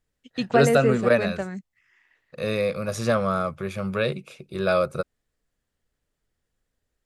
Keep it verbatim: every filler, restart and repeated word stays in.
¿Y Pero cuál es están muy esa? buenas. Cuéntame. Eh, una se llama Prison Break y la otra